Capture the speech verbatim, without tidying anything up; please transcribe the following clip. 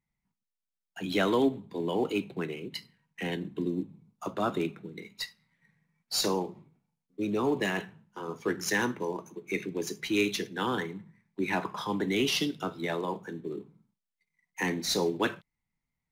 yellow below eight point eight and blue above eight point eight. So we know that, uh, for example, if it was a pH of nine, we have a combination of yellow and blue. And so what